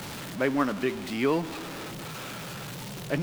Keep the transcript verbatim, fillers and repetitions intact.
they weren't a big deal. And